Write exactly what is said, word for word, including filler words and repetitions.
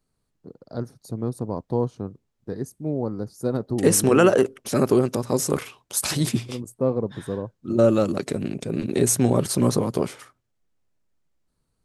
ألف وتسعمية وسبعتاشر ده اسمه ولا في سنته ولا اسمه لا ايه؟ لا سنة ايه؟ انت هتهزر انا مستحيل. مستغرب بصراحة. لا لا لا كان كان اسمه ألف وتسعمية وسبعتاشر.